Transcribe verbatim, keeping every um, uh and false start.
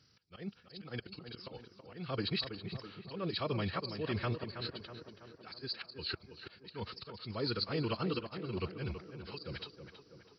Nein, nein, eine eine Sau. Nein, habe ich nicht, habe ich nicht, sondern ich habe mein Herz vor dem Herrn ausschüttet. Das ist Herz ausschütten. Nicht nur tropfenweise das ein oder andere bekennen oder benennen. Raus damit.